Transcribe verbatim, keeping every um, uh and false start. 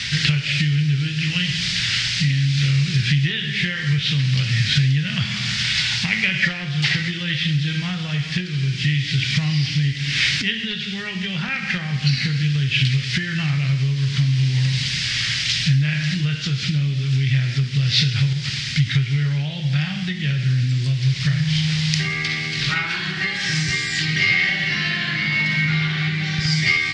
touched you individually. And uh, if he did, share it with somebody. Say, you know, I got trials and tribulations in my life too, but Jesus promised me, in this world you'll have trials and tribulations, but fear not, I've overcome the world. And that lets us know that we have the blessed hope, because we're all bound together in the love of Christ.